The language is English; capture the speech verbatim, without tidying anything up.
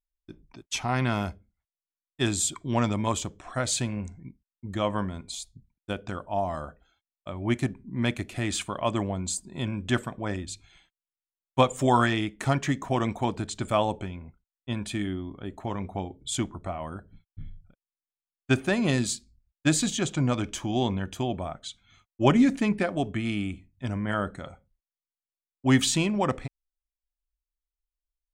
that China is one of the most oppressing governments that there are. Uh, we could make a case for other ones in different ways. But for a country, quote unquote, that's developing into a quote unquote superpower, the thing is, this is just another tool in their toolbox. What do you think that will be in America? We've seen what a